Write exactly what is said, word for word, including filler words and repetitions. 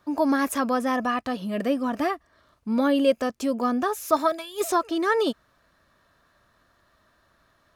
को माछा बजारबाट हिँड्दै गर्दा मैले त त्यो गन्ध सहनै सकिनँ नि।